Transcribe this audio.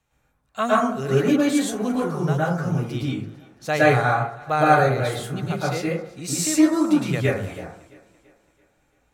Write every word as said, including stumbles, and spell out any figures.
आं ओरैबायदि सुबुंफोरखौ नुनांगौमोनदि जायहा बारायनाय सुबुंनि फारसे इसेबो गुदि गियान गैया।